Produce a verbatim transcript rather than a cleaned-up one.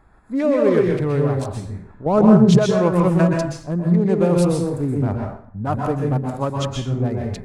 Fury of curiosity, one general ferment and universal fever, nothing but fudge could relate.